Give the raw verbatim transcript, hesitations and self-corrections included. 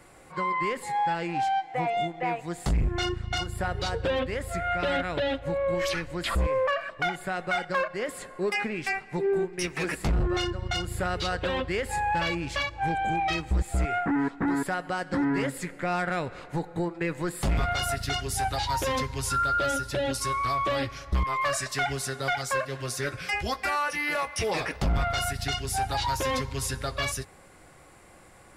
Sabadão desse Thaís, vou comer você. Um sabadão desse Carol, vou comer você. Um sabadão desse, ô Cris, vou comer você. Sabadão, um sabadão desse Thaís, vou comer você. Um sabadão desse Carol, vou comer você. Toma cacete, você dá cacete, você dá cacete, você tá vai. Toma cacete, você dá cacete, você putaria, porra. Toma cacete, você dá cacete, você dá cacete.